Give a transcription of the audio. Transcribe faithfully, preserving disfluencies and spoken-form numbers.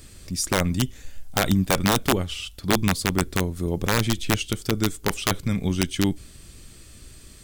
Islandii, a internetu aż trudno sobie to wyobrazić jeszcze wtedy w powszechnym użyciu